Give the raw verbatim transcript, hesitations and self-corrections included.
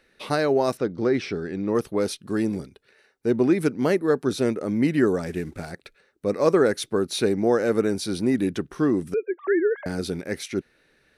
Hiawatha Glacier in northwest Greenland. They believe it might represent a meteorite impact, but other experts say more evidence is needed to prove that the crater has an extra